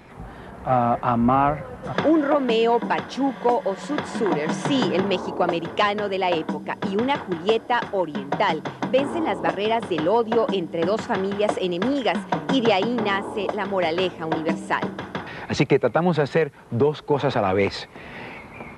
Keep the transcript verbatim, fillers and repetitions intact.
Uh, amar. Un Romeo, Pachuco o Sud Sutter, sí, el mexicoamericano de la época, y una Julieta oriental vencen las barreras del odio entre dos familias enemigas y de ahí nace la moraleja universal. Así que tratamos de hacer dos cosas a la vez.